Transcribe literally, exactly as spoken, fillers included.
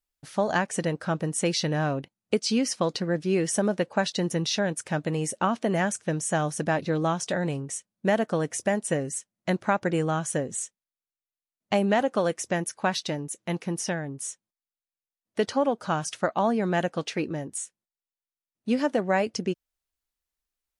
Full accident compensation owed. It's useful to review some of the questions insurance companies often ask themselves about your lost earnings, medical expenses, and property losses. A. Medical expense questions and concerns. The total cost for all your medical treatments. You have the right to be